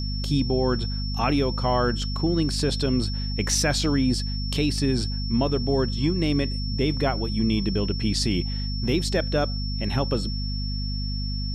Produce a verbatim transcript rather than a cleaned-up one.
keyboards, audio cards, cooling systems, accessories, cases, motherboards, you name it, they've got what you need to build a P C. They've stepped up and helped us